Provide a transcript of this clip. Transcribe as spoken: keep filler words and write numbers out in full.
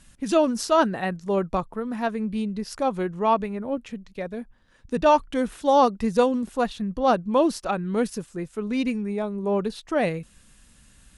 His own son and Lord Buckram having been discovered robbing an orchard together, the doctor flogged his own flesh and blood most unmercifully for leading the young lord astray.